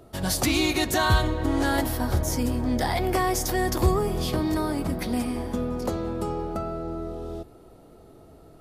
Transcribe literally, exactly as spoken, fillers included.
Lass die Gedanken einfach ziehen, dein Geist wird ruhig und neu geklärt.